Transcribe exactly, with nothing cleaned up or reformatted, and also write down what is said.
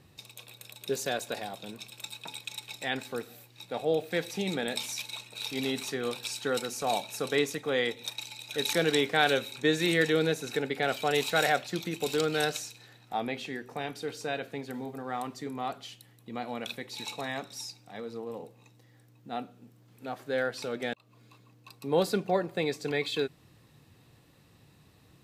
this has to happen. And for the whole fifteen minutes, you need to stir the salt. So basically, it's going to be kind of busy here doing this. It's going to be kind of funny. Try to have two people doing this. Uh, make sure your clamps are set. If things are moving around too much, you might want to fix your clamps. I was a little not enough there. So again, the most important thing is to make sure